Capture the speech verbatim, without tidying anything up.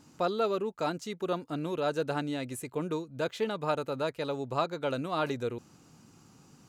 ಪಲ್ಲವರು ಕಾಂಚೀಪುರಂ ಅನ್ನು ರಾಜಧಾನಿಯಾಗಿಸಿಕೊಂಡು ದಕ್ಷಿಣ ಭಾರತದ ಕೆಲವು ಭಾಗಗಳನ್ನು ಆಳಿದರು.